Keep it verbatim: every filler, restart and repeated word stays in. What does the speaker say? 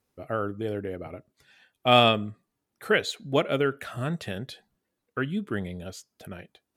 or the other day about it. Um, Chris, what other content are you bringing us tonight?